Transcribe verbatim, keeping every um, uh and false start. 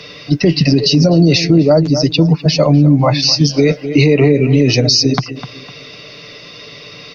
Igitekerezo cyiza abanyeshuri bagize cyo gufasha umwe mu basizwe iheruheru n'iyo Jenoside.